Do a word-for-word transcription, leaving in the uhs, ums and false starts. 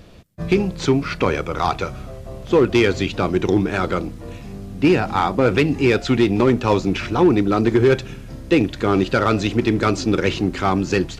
Hin zum Steuerberater. Soll der sich damit rumärgern? Der aber, wenn er zu den neuntausend Schlauen im Lande gehört, denkt gar nicht daran, sich mit dem ganzen Rechenkram selbst